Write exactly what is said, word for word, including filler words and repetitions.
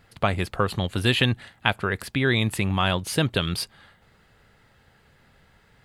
by his personal physician after experiencing mild symptoms.